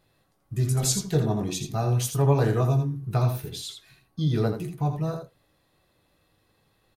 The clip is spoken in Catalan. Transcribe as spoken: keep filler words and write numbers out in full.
Dins del seu terme municipal es troba l'aeròdrom d'Alfés i l'antic poble